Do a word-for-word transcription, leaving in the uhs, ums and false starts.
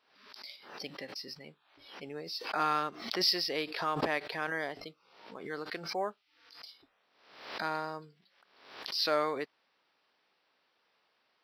I think that's his name. Anyways, um, this is a compact counter, I think what you're looking for. Um, so it